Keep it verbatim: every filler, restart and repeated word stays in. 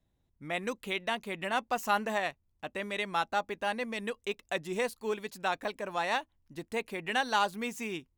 ਮੈਨੂੰ ਖੇਡਾਂ ਖੇਡਣਾ ਪਸੰਦ ਹੈ ਅਤੇ ਮੇਰੇ ਮਾਤਾ ਪਿਤਾ ਨੇ ਮੈਨੂੰ ਇੱਕ ਅਜਿਹੇ ਸਕੂਲ ਵਿੱਚ ਦਾਖਲ ਕਰਵਾਇਆ ਜਿੱਥੇ ਖੇਡਣਾ ਲਾਜ਼ਮੀ ਸੀ